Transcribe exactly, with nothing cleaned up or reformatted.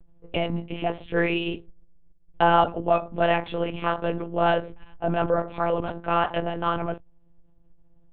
in history. Um, what, what actually happened was a member of parliament got an anonymous